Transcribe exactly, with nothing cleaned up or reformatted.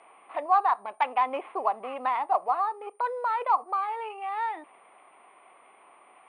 ฉันว่าแบบเหมือนแต่งงานในสวนดีไหมแบบว่ามีต้นไม้ดอกไม้อะไรเงี้ย